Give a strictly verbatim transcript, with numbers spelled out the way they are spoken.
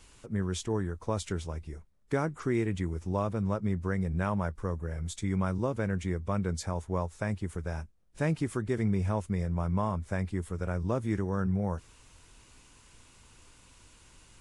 Let me restore your clusters like you. God created you with love, and let me bring in now my programs to you. My love, energy, abundance, health, wealth. Thank you for that. Thank you for giving me health, me and my mom. Thank you for that. I love you to earn more.